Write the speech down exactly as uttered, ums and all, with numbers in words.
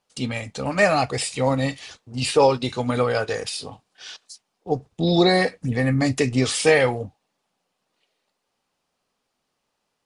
investimento, non era una questione di soldi come lo è adesso. Oppure mi viene in mente Dirseu.